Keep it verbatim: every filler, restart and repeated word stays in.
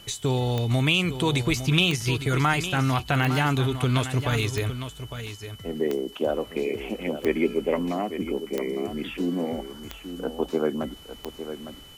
questo momento, di questi mesi che ormai stanno attanagliando tutto il nostro paese? Eh beh, è chiaro che è un periodo drammatico che nessuno poteva immaginare.